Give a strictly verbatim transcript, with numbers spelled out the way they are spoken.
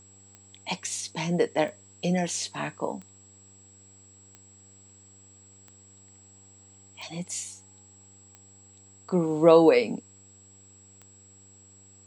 expanded their inner sparkle. And it's growing